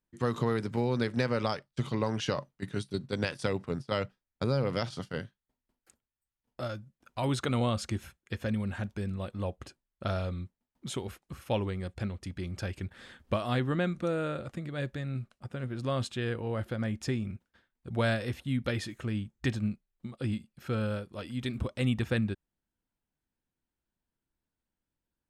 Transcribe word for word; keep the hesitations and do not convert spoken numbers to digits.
broke away with the ball, and they've never like took a long shot because the, the net's open. So I don't know if that's a thing. Uh, I was going to ask if, if anyone had been like lobbed, um, sort of following a penalty being taken. But I remember, I think it may have been, I don't know if it was last year or F M eighteen, where if you basically didn't, for like, you didn't put any defender